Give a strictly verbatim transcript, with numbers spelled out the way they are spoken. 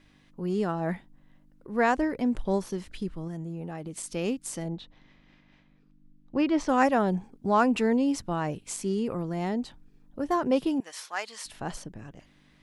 We are rather impulsive people in the United States, and we decide on long journeys by sea or land without making the slightest fuss about it.